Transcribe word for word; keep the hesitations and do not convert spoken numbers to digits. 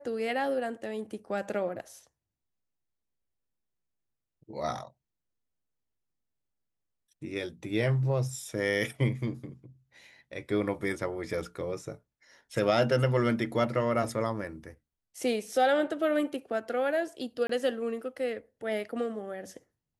tuviera durante veinticuatro horas. Wow. Y el tiempo se... Es que uno piensa muchas cosas. Se va a detener por veinticuatro horas solamente. Sí, solamente por veinticuatro horas y tú eres el único que puede como moverse.